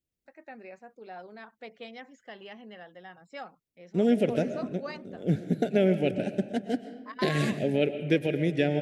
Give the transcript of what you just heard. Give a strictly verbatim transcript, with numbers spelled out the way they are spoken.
que tendrías a tu lado una pequeña Fiscalía General de la Nación. Eso, No me con importa. eso No, cuenta. no me importa. Ah, Por- de por mí llamo.